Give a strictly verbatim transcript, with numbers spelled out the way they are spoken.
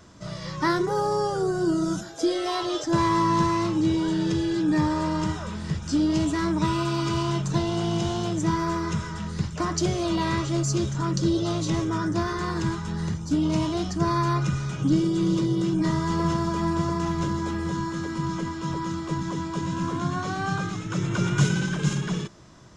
Amour, tu es l'étoile du Nord, tu es un vrai trésor. Quand tu es là, je suis tranquille et je m'endors. Tu es l'étoile du Nord.